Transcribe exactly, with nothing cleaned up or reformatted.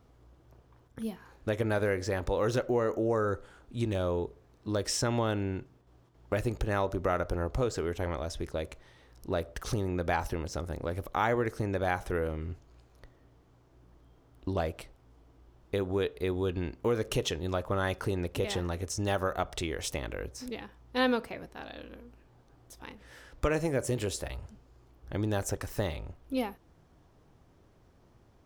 Yeah. Like another example, or is it, or or you know, like someone, I think Penelope brought up in her post that we were talking about last week, like like cleaning the bathroom or something. Like if I were to clean the bathroom, like it would it wouldn't, or the kitchen. Like when I clean the kitchen, yeah. like it's never up to your standards. Yeah, and I'm okay with that. I don't know. It's fine. But I think that's interesting. I mean, that's like a thing. Yeah.